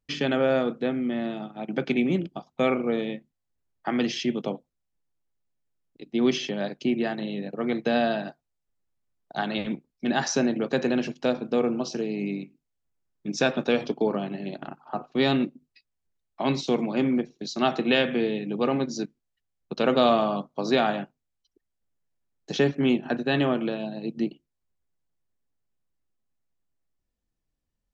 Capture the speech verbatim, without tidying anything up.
اخش انا بقى قدام آه، على الباك اليمين اختار آه، محمد الشيبي طبعا. دي وش اكيد يعني الراجل ده يعني من احسن الباكات اللي انا شفتها في الدوري المصري من ساعه ما تابعت كوره، يعني حرفيا عنصر مهم في صناعه اللعب لبيراميدز بطريقه فظيعه يعني. انت شايف مين حد تاني ولا إيه الدنيا؟